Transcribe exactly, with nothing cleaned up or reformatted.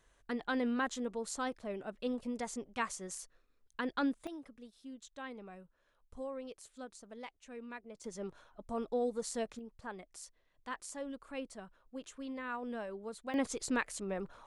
an unimaginable cyclone of incandescent gases, an unthinkably huge dynamo, pouring its floods of electromagnetism upon all the circling planets. That solar crater, which we now know was when at its maximum,